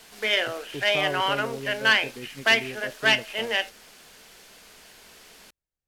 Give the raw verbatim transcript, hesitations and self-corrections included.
bills saying on them tonight, special attraction at